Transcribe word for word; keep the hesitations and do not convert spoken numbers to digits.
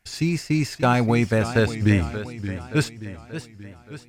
C C Skywave S S B. This, this, this, this,